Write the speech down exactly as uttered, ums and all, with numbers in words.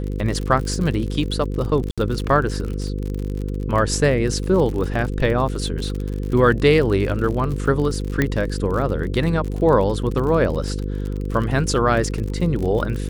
and his proximity keeps up the hopes of his partisans. Marseille is filled with half-pay officers, who are daily, under one frivolous pretext or other, getting up quarrels with the royalists. From hence arise continual and